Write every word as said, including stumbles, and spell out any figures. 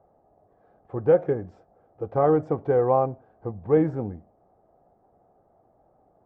For decades, the tyrants of Tehran have brazenly